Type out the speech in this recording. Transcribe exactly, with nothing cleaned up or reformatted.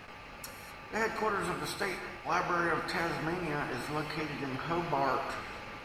The headquarters of the State Library of Tasmania is located in Hobart.